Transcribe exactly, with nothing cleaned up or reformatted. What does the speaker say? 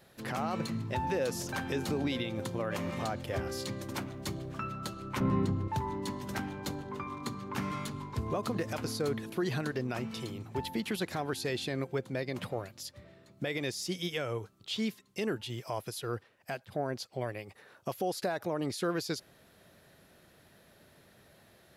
Cobb, and this is the Leading Learning Podcast. Welcome to episode three hundred nineteen, which features a conversation with Megan Torrence. Megan is C E O, Chief Energy Officer at Torrence Learning, a full-stack learning services.